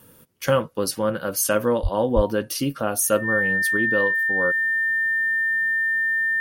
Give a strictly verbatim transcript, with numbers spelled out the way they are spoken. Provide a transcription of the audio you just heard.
"Trump" was one of several all-welded T-class submarines rebuilt for